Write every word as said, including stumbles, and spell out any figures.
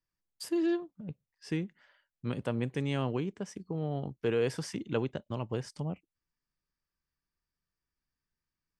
Sí, sí, eh, sí. Me- también tenía agüita así como, pero eso sí, la agüita no la puedes tomar.